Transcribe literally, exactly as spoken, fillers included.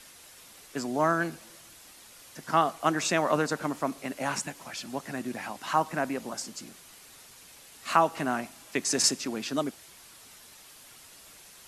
is learn to come, understand where others are coming from and ask that question. What can I do to help? How can I be a blessing to you? How can I fix this situation? Let me